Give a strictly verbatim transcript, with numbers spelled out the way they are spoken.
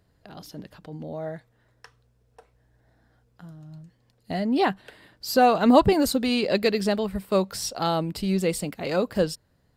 I'll send a couple more. Um, and yeah, so I'm hoping this will be a good example for folks um, to use Async dot I O, because